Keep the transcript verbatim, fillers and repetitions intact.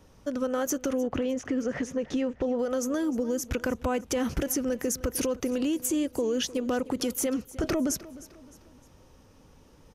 дванадцятеро українських захисників, половина з них були з Прикарпаття. Працівники спецроти міліції, колишні беркутівці. Петро Без...